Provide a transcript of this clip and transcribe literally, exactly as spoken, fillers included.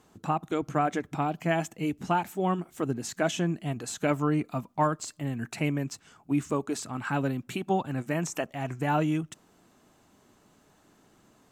PopGo Project Podcast, a platform for the discussion and discovery of arts and entertainment. We focus on highlighting people and events that add value to